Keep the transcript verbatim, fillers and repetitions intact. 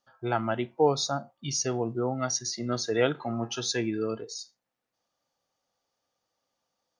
la mariposa y se volvió un asesino serial con muchos seguidores.